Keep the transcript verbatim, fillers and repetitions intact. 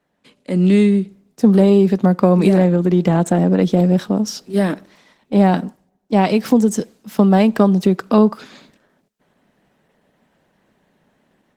En nu... Toen bleef het maar komen. Ja. Iedereen wilde die data hebben dat jij weg was. Ja. Ja. Ja, ik vond het van mijn kant natuurlijk ook...